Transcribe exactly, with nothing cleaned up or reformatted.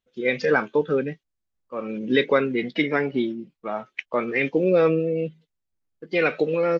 thì em sẽ làm tốt hơn đấy. Còn liên quan đến kinh doanh thì và còn em cũng um, tất nhiên là cũng uh,